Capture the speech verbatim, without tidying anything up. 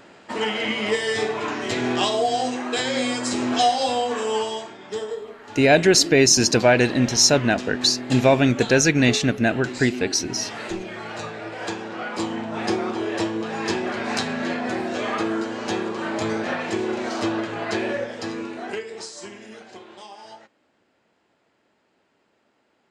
The address space is divided into subnetworks, involving the designation of network prefixes.